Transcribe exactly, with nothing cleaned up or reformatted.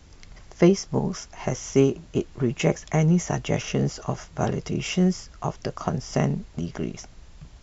Facebook has said it rejects any suggestions of violations of the consent decrees